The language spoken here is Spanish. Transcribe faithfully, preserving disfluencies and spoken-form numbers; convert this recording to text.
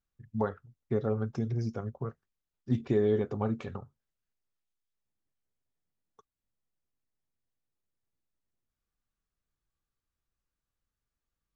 Bueno, que realmente necesita mi cuerpo y que debería tomar y que no.